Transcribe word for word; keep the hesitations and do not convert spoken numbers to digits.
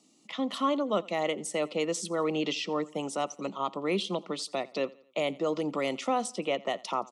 can kind of look at it and say, okay, this is where we need to shore things up from an operational perspective and building brand trust to get that top